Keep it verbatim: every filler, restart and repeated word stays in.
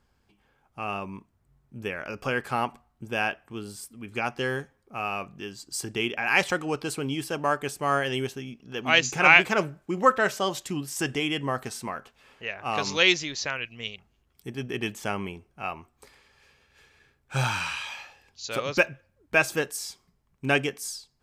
um, there. The player comp that was we've got there uh, is sedate. And I struggle with this one. You said Marcus Smart, and then you said that we I, kind of I, we kind of we worked ourselves to sedated Marcus Smart. Yeah, because um, lazy sounded mean. It did. It did sound mean. Um, so so be, best fits, Nuggets.